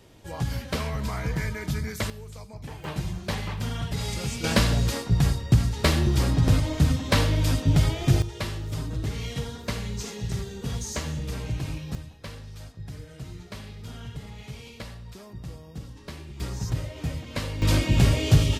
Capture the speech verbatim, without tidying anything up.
You're my energy, the source of my power. Just like that.